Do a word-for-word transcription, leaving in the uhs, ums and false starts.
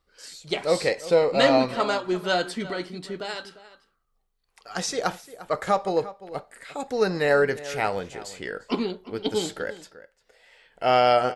Yes. Okay, so... Men um, come out with uh, Two Breaking Two Bad. I see a, a couple of a couple of narrative challenges here with the script. Uh,